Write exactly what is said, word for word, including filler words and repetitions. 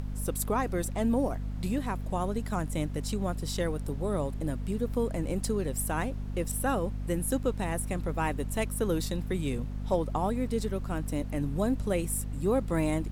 subscribers, and more. Do you have quality content that you want to share with the world in a beautiful and intuitive site? If so, then Superpass can provide the tech solution for you. Hold all your digital content in one place, your brand,